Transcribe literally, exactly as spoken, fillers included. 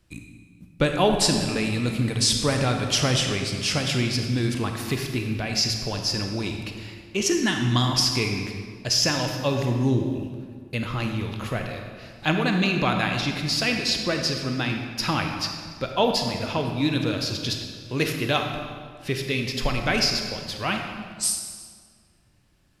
But ultimately, you're looking at a spread over treasuries, and treasuries have moved like fifteen basis points in a week. Isn't that masking a sell-off overall in high-yield credit? And what I mean by that is you can say that spreads have remained tight, but ultimately the whole universe has just lifted up fifteen to twenty basis points, right?